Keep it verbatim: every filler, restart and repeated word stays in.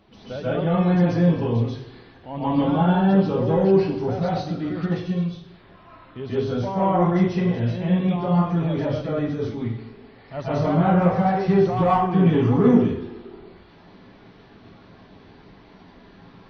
That young man's influence on the minds of those who profess to be Christians is as far-reaching as any doctrine we have studied this week. As a matter of fact, his doctrine is rooted